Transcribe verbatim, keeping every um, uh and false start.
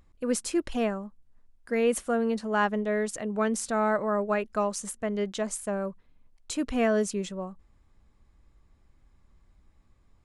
It was too pale, grays flowing into lavenders and one star or a white gull suspended just so, too pale as usual.